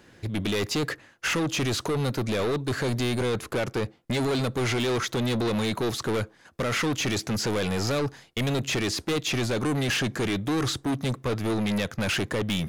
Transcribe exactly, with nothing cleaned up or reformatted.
библиотек, шел через комнаты для отдыха, где играют в карты, невольно пожалел, что не было Маяковского, прошел через танцевальный зал, и минут через пять через огромнейший коридор спутник подвел меня к нашей кабине.